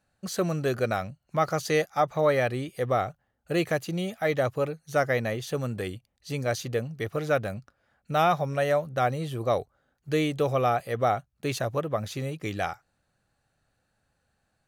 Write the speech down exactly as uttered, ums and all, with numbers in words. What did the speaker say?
सोमोन्दो गोनां माखासे आबहावायारि एबा रैखाथिनि आयदाफोर जागायनाय सोमोन्दै जिंगा सिदों बेफोर जादों - ना हमनायाव दानि जुगाव दै दहला एबा दैसाफोर बांसिनै गैला।